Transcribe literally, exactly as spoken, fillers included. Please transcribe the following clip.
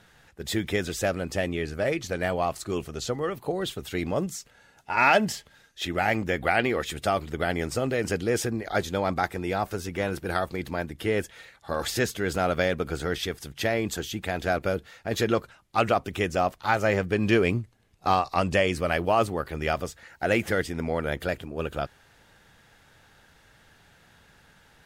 The two kids are seven and ten years of age. They're now off school for the summer, of course, for three months. And she rang the granny, or she was talking to the granny on Sunday and said, listen, as you know, I'm back in the office again. It's been hard for me to mind the kids. Her sister is not available because her shifts have changed, so she can't help out. And she said, look, I'll drop the kids off, as I have been doing uh, on days when I was working in the office, at eight thirty in the morning and collect them at one o'clock.